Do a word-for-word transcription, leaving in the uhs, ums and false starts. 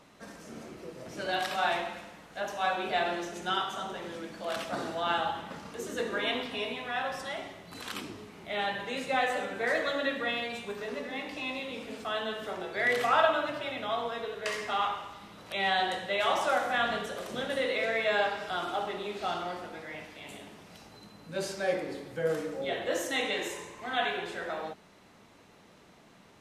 So that's why, that's why we have, and this is not something we would collect from the wild. This is a Grand Canyon rattlesnake. And these guys have a very limited range within the Grand Canyon. You can find them from the very bottom of the canyon all the way to the very top. And they also are found in a limited area um, up in Utah north of the Grand Canyon. This snake is very old. Yeah, this snake is, we're not even sure how old.